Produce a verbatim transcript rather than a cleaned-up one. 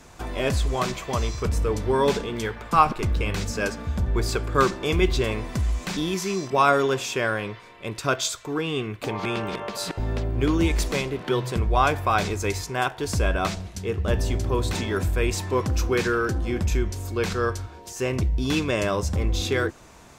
S one twenty puts the world in your pocket, Canon says, with superb imaging, easy wireless sharing, and touchscreen convenience. Newly expanded built-in Wi-Fi is a snap to set up. It lets you post to your Facebook, Twitter, YouTube, Flickr, send emails, and share